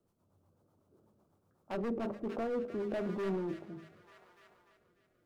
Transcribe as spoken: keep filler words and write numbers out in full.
А вы так считаете и так думаете.